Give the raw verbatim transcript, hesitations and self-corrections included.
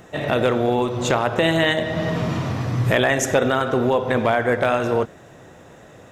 अगर वो चाहते हैं अलायंस करना तो वो अपने बायोडाटाज और